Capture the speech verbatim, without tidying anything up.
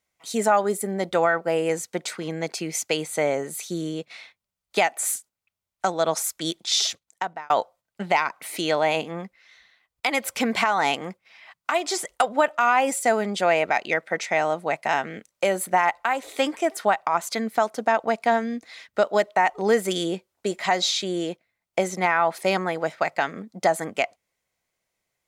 He's always in the doorways between the two spaces. He gets a little speech about that feeling, and it's compelling. I just, what I so enjoy about your portrayal of Wickham is that I think it's what Austen felt about Wickham, but what that Lizzie, because she is now family with Wickham, doesn't get.